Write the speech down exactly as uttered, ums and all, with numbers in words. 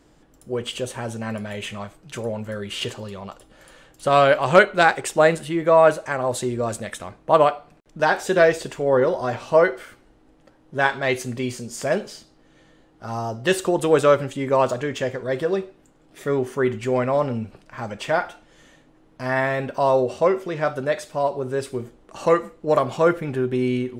which just has an animation I've drawn very shittily on it. So I hope that explains it to you guys, and I'll see you guys next time. Bye bye. That's today's tutorial. I hope that made some decent sense. Uh, Discord's always open for you guys. I do check it regularly. Feel free to join on and have a chat. And I'll hopefully have the next part with this with hope what I'm hoping to be